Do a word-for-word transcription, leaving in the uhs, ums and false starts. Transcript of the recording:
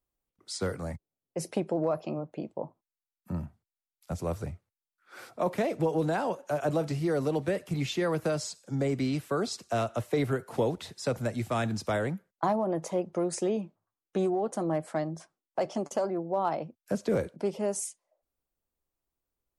Certainly. It's people working with people. Mm, that's lovely. Okay. Well, well, now uh, I'd love to hear a little bit. Can you share with us maybe first uh, a favorite quote, something that you find inspiring? I want to take Bruce Lee. Be water, my friend. I can tell you why. Let's do it. Because